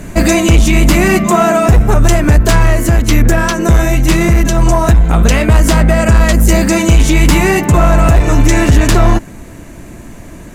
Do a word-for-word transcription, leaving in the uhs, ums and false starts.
Не щадит порой, а время тает за тебя, но иди домой. А время забирает всех и не щадит порой, ну где же дом?